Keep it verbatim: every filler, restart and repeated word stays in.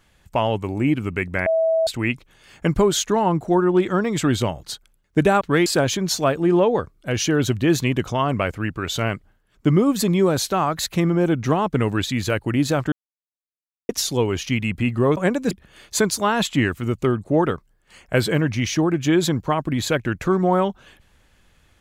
follow the lead of the Big Bank last week and post strong quarterly earnings results. The Dow rate session slightly lower, as shares of Disney declined by three percent. The moves in U S stocks came amid a drop in overseas equities after its slowest G D P growth ended the since last year for the third quarter, as energy shortages and property sector turmoil